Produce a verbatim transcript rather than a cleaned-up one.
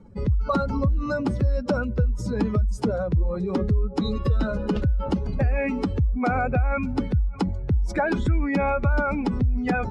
под лунным светом танцевать с тобою до утра. Эй, мадам, скажу я вам, я